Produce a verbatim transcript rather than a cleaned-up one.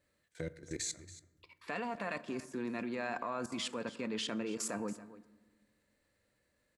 fertőzésen. Fel lehet erre készülni, mert ugye az is volt a kérdésem része, hogy